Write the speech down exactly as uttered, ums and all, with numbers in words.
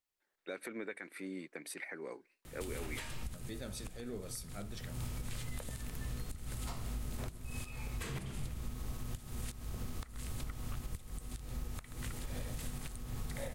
لا الفيلم ده كان فيه تمثيل حلو قوي قوي قوي يعني. كان في تمثيل حلو بس محدش كان.